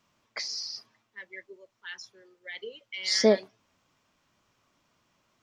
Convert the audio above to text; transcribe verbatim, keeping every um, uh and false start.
Have your Google Classroom ready and sit.